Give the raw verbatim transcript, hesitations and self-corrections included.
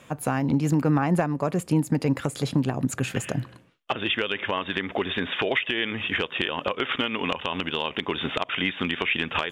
sein in diesem gemeinsamen Gottesdienst mit den christlichen Glaubensgeschwistern? Also ich werde quasi dem Gottesdienst vorstehen, ich werde hier eröffnen und auch dann wieder den Gottesdienst abschließen und die verschiedenen Teile